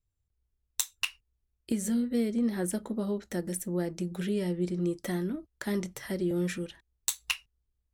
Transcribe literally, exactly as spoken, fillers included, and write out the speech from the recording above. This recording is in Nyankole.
Izooba eri nihaza kubaho obutagasi bwa diguri abiri n'itaano kandi tihariyo njura.